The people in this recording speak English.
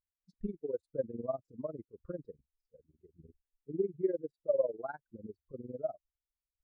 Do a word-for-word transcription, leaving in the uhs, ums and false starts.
People are spending lots of money for printing, said McGivney, and we hear this fellow Lackman is putting it up.